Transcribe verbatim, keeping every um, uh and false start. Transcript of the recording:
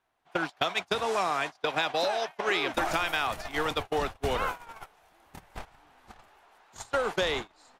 Coming to the line, still have all three of their timeouts here in the fourth quarter. Surveys